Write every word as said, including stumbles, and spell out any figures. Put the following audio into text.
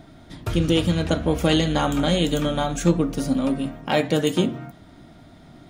কিন্তু এখানে তার প্রোফাইলে নাম নাই, এই জন্য নাম শো করতেছে না। ওকে, আরেকটা দেখি।